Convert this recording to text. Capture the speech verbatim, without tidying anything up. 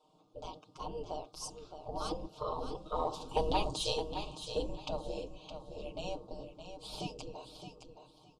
that converts one form of energy into a renewable signal.